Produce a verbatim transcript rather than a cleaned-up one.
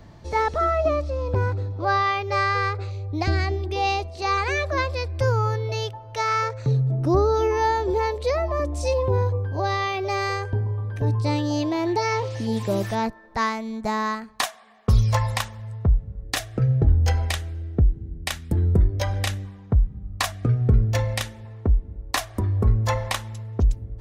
다 버려지나 warna 난 괜찮아 관심도니까 구름 한 점 없지만 warna 걱정이면 다 이거 같단다.